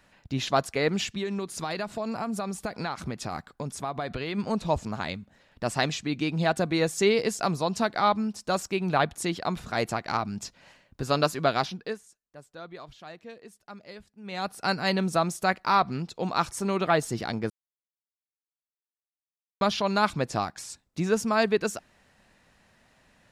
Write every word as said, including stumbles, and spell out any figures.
Die Schwarz-Gelben spielen nur zwei davon am Samstagnachmittag, und zwar bei Bremen und Hoffenheim. Das Heimspiel gegen Hertha B S C ist am Sonntagabend, das gegen Leipzig am Freitagabend. Besonders überraschend ist, das Derby auf Schalke ist am elften März an einem Samstagabend um achtzehn Uhr dreißig angesetzt. Schon nachmittags. Dieses Mal wird es